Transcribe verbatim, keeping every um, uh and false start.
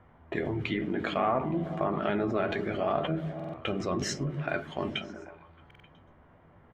Der umgebende Graben war an einer Seite gerade und ansonsten halbrund.